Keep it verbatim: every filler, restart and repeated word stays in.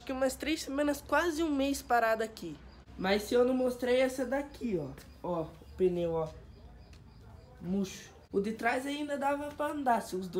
que umas três semanas, quase um mês parado aqui. Mas se eu não mostrei essa daqui, ó. Ó, o pneu, ó. Murcho. O de trás ainda dava pra andar se os dois